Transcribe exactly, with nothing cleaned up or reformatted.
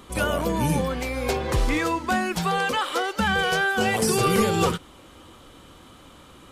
يوم الفرح بارك